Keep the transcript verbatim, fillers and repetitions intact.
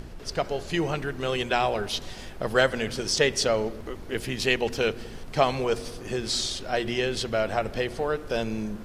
It's a couple few hundred million dollars of revenue to the state. So if he's able to come with his ideas about how to pay for it, then